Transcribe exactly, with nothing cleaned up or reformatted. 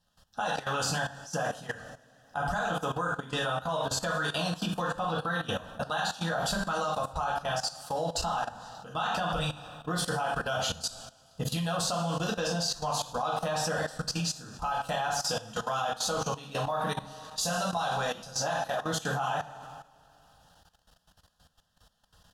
Hi, dear listener. Zach here. I'm proud of the work we did on Call of Discovery and Keyforge Public Radio. And last year, I took my love of podcasts full time with my company, Rooster High Productions. If you know someone with a business who wants to broadcast their expertise through podcasts and derived social media marketing, send them my way to Zach at Rooster High.